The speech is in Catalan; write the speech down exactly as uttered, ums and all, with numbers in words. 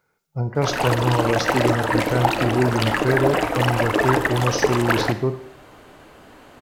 En cas que no l'estiguin aplicant i vulguin fer-ho, han de fer una sol·licitud.